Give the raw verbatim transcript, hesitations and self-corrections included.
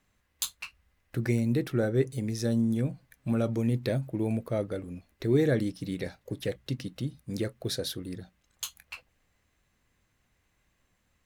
Tugende tulabe emizannyo mu Labonita ku lw'omukaaga luno. Teweeraliikirira ku kya ttikiti nja kukusasulira.